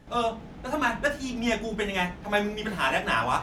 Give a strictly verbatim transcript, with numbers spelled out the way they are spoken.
เออแล้วทำไมแล้วทีเมียกูเป็นยังไงทำไมมึงมีปัญหาแน่หนาวะ